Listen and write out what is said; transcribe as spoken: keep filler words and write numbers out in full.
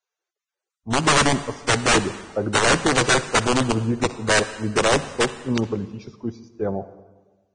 Мы говорим о свободе. Так давайте уважать свободу других государств, выбирать собственную политическую систему.